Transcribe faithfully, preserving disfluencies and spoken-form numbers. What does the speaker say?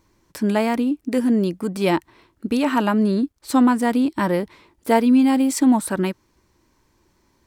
थुनलाइयारि दोहोननि गुदिया बे हालामनि समाजारि आरो जारिमिनारि सोमावसारनायफोरनि गेजेरजों जादोंमोन।